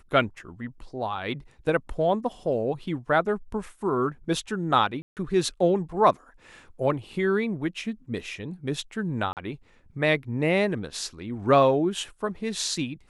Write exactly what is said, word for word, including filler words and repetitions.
Gunter replied that upon the whole he rather preferred Mister Noddy to his own brother, on hearing which admission Mister Noddy magnanimously rose from his seat